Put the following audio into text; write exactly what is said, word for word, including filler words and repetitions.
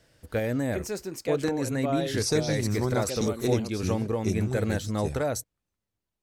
КНР. Один із найбільших китайських трастових фондів Zhongrong International Trust